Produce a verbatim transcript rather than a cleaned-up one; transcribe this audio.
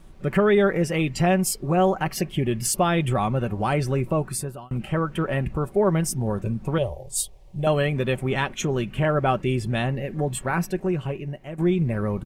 The Courier is a tense, well-executed spy drama that wisely focuses on character and performance more than thrills, knowing that if we actually care about these men, it will drastically heighten every narrowed